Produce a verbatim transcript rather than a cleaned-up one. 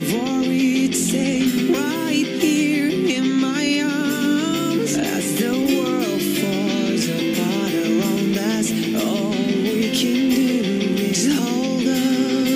For each day right here in my arms, as the world falls apart around us, all we can do is hold